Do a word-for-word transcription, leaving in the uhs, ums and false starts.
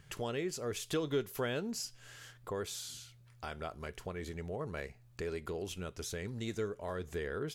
twenties are still good friends. Of course, I'm not in my twenties anymore, and my daily goals are not the same. Neither are theirs.